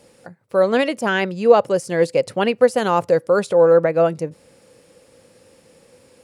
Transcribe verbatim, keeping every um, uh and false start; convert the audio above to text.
For a limited time, U Up listeners get twenty percent off their first order by going to